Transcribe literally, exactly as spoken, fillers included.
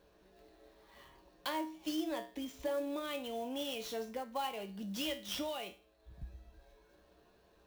Афина, ты сама не умеешь разговаривать. Где Джой?